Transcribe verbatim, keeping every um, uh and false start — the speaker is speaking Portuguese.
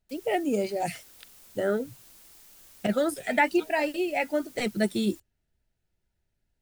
cinco dias já. Então, é quando, daqui para aí é quanto tempo? Daqui